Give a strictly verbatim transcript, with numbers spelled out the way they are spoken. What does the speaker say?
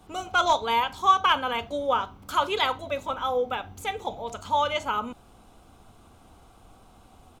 มึงตลกแล้วท่อตันอะไรกูอ่ะคราวที่แล้วกูเป็นคนเอาแบบเส้นผมออกจากท่อด้วยซ้ำ